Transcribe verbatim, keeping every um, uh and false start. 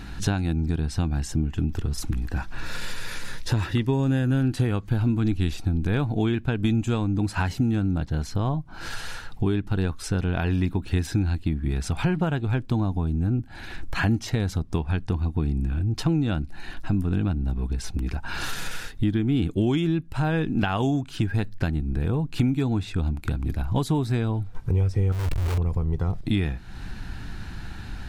장 연결해서 말씀을 좀 들었습니다. 자, 이번에는 제 옆에 한 분이 계시는데요. 오일팔 민주화운동 사십 년 맞아서 오일팔의 역사를 알리고 계승하기 위해서 활발하게 활동하고 있는 단체에서 또 활동하고 있는 청년 한 분을 만나보겠습니다. 이름이 오일팔 나우기획단인데요. 김경호 씨와 함께합니다. 어서 오세요. 안녕하세요. 김경호라고 합니다. 예.